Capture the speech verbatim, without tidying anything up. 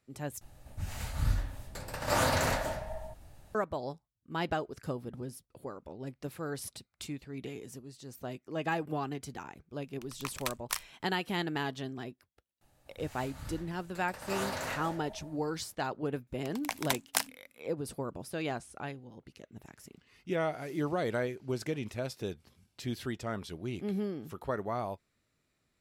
test. Horrible. My bout with COVID was horrible. Like the first two, three days, it was just like, like I wanted to die. Like it was just horrible. And I can't imagine like if I didn't have the vaccine, how much worse that would have been. Like it was horrible. So yes, I will be getting the vaccine. Yeah, you're right. I was getting tested two, three times a week mm-hmm. for quite a while.